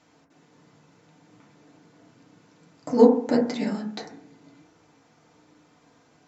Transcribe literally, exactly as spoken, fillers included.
клуб патриот